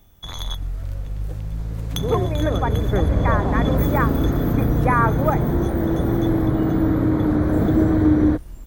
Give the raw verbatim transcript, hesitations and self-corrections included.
พรุ่งนี้เป็นวันเทศกาลนะดูหรือยังปิดยาวด้วย